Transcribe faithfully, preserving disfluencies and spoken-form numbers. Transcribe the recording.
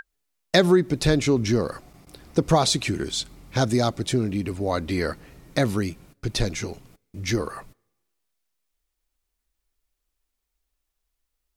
Every potential juror, the prosecutors have the opportunity to voir dire every potential juror.